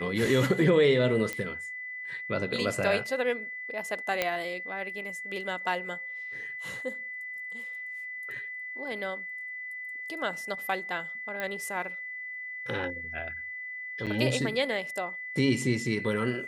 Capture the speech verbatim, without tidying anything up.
No, yo, yo, yo voy a llevar unos temas. Vas a, vas Listo, y a, yo también voy a hacer tarea de a ver quién es Vilma Palma. Bueno, ¿qué más nos falta organizar? ah, Porque es música. mañana esto. Sí, sí, sí. Bueno, n-